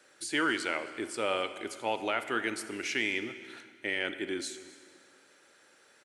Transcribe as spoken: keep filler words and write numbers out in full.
series out. It's uh, it's called Laughter Against the Machine, and it is